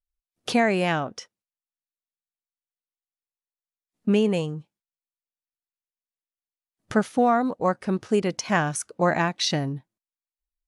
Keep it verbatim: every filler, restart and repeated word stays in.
Carry out. Meaning: perform or complete a task or action.